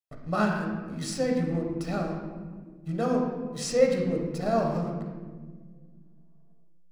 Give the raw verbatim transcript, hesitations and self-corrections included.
Michael, you said you wouldn't tell. You know, you said you wouldn't tell, huh?